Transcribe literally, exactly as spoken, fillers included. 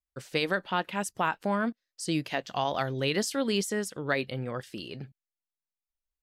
your favorite podcast platform so you catch all our latest releases right in your feed.